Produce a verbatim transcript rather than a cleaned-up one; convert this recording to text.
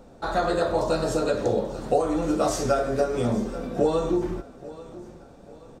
Acaba de apostar nessa derrota, oriundo da cidade de Damião, quando